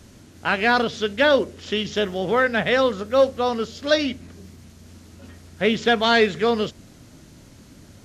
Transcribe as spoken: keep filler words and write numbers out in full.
I got us a goat. She said, well, where in the hell's the goat going to sleep? He said, well, he's going to